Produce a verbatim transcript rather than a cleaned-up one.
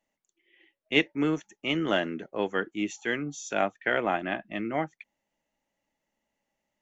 It moved inland over eastern South Carolina and North Carolina.